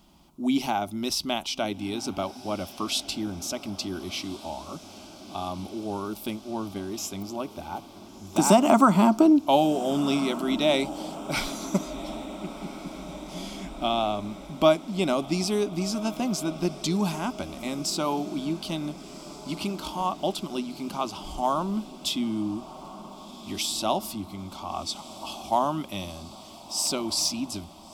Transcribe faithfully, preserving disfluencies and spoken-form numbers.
we have mismatched ideas about what a first tier and second tier issue are, um, or thing, or various things like that. that. Does that ever happen? Oh, only every day. um, but you know, these are these are the things that, that do happen, and so you can you can ca- ultimately you can cause harm to yourself. You can cause harm and sow seeds of